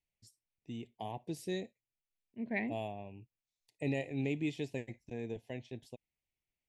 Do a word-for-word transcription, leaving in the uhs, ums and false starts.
the opposite. Okay. Um, and, and maybe it's just like the, the friendships like